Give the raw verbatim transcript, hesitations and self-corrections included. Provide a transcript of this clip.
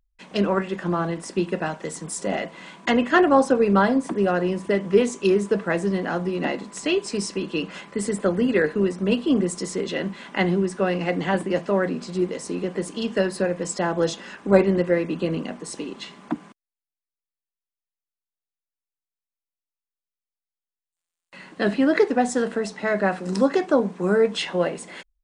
in order to come on and speak about this instead. And it kind of also reminds the audience that this is the President of the United States who's speaking. This is the leader who is making this decision and who is going ahead and has the authority to do this. So you get this ethos sort of established right in the very beginning of the speech. Now, if you look at the rest of the first paragraph, look at the word choice.